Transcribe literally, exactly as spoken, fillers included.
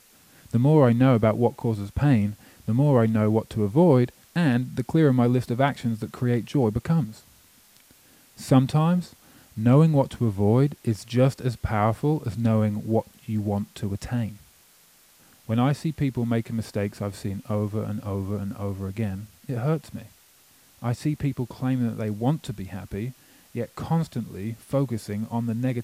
The more I know about what causes pain, the more I know what to avoid, and the clearer my list of actions that create joy becomes. Sometimes, knowing what to avoid is just as powerful as knowing what you want to attain. When I see people making mistakes I've seen over and over and over again, it hurts me. I see people claiming that they want to be happy, yet constantly focusing on the negative